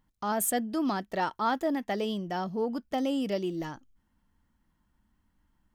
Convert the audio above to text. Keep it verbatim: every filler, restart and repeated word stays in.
ಆ ಸದ್ದು ಮಾತ್ರ ಆತನ ತಲೆಯಿಂದ ಹೋಗುತ್ತಲೇ ಇರಲಿಲ್ಲ.